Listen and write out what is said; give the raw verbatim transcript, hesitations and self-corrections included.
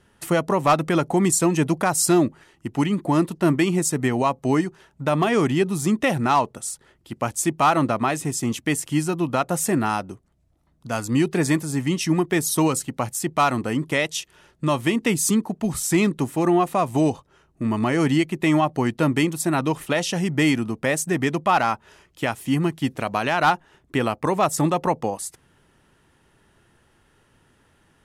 foi aprovado pela Comissão de Educação e, por enquanto, também recebeu o apoio da maioria dos internautas, que participaram da mais recente pesquisa do Data Senado. Das mil trezentas e vinte e uma pessoas que participaram da enquete, noventa e cinco por cento foram a favor, uma maioria que tem o apoio também do senador Flecha Ribeiro, do P S D B do Pará, que afirma que trabalhará pela aprovação da proposta.